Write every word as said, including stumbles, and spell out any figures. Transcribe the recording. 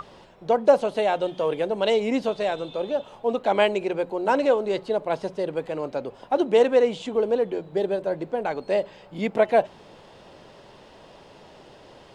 ದೊಡ್ಡ ಸೊಸೆ ಆದಂಥವ್ರಿಗೆ ಅಂದರೆ ಮನೆ ಹಿರಿ ಸೊಸೆ ಆದಂಥವ್ರಿಗೆ ಒಂದು ಕಮಾಂಡಿಂಗ್ ಇರಬೇಕು, ನನಗೆ ಒಂದು ಹೆಚ್ಚಿನ ಪ್ರಾಶಸ್ತ್ಯ ಇರಬೇಕು ಅನ್ನುವಂಥದ್ದು. ಅದು ಬೇರೆ ಬೇರೆ ಇಶ್ಯೂಗಳ ಮೇಲೆ ಬೇರೆ ಬೇರೆ ಥರ ಡಿಪೆಂಡ್ ಆಗುತ್ತೆ. ಈ ಪ್ರಕಾರ